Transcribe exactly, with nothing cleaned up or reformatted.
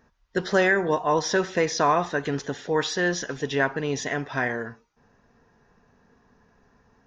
The player will also face off against the forces of the Japanese Empire.